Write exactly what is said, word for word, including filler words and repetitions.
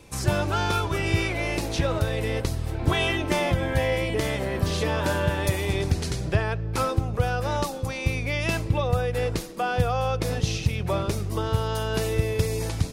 Summer we enjoyed it, winter rain and shine. That umbrella we employed it, by August she was mine.